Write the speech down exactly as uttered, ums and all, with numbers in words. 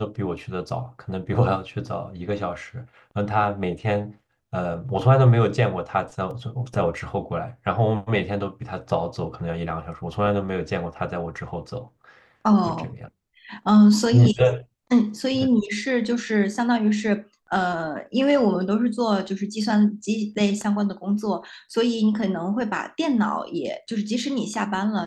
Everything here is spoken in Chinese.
都比我去的早，可能比我要去早一个小时。然后他每天，呃，我从来都没有见过他在我在我之后过来，然后我每天都比他早走，可能要一两个小时，我从来都没有见过他在我之后走，就这哦，个样。嗯，所以，你的，嗯，所以你是就是相当于是，呃，因为我们都是做就是计算机类相关的工作，所以你可能会把电脑也，就是即使你下班了。